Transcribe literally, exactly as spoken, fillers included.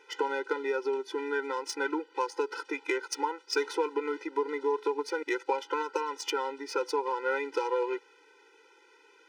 Պաշտոնական լիազորություններն անցնելու, փաստաթղթի կեղծման, սեքսուալ բնույթի բռնի գործողության և պաշտոնատարանց չհանդիսացող հանրային ծառայողի